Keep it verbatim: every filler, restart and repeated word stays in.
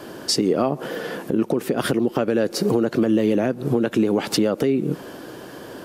سيئة. نقول في آخر المقابلات هناك من لا يلعب، هناك اللي هو احتياطي.